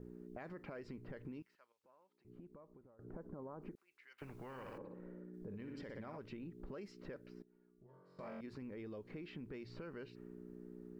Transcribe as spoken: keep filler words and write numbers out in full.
Advertising techniques have evolved to keep up with our technologically driven world. The new technology, Place Tips, works by using a location-based service